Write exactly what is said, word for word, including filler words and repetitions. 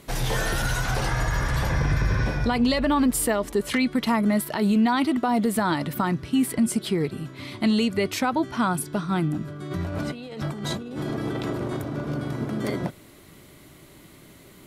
Like Lebanon itself, the three protagonists are united by a desire to find peace and security and leave their troubled past behind them.